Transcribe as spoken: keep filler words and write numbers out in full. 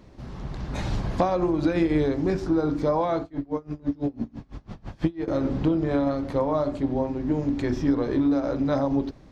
قالوا زي مثل الكواكب والنجوم، في الدنيا كواكب ونجوم كثيرة إلا أنها مت